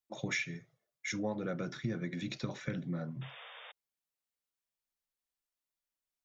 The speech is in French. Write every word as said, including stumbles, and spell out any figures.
Crochet, jouant de la batterie avec Victor Feldman.